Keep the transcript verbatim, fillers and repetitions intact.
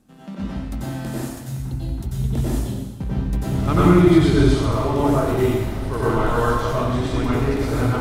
I'm going to use this uh, one by eight for my garden, so I'm using my